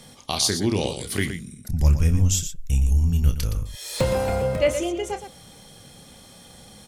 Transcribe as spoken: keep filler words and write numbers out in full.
Aseguro Odefrin. Volvemos en un minuto. ¿Te sientes a...